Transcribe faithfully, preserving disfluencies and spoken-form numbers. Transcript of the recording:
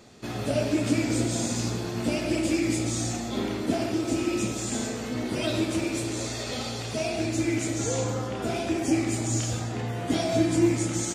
Thank you, Jesus. Thank you, Jesus. Thank you, Jesus. Thank you, Jesus. Thank you, Jesus. Thank you, Jesus. Thank you, Jesus.